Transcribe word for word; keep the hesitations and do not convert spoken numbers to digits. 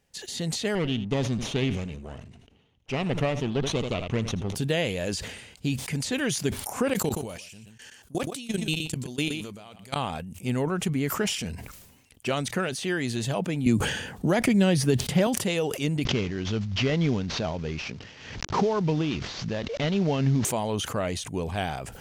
sincerity doesn't save anyone. John MacArthur looks at that principle today as he considers the critical question, what do you need to believe about God in order to be a Christian? John's current series is helping you recognize the telltale indicators of genuine salvation, core beliefs that anyone who follows Christ will have.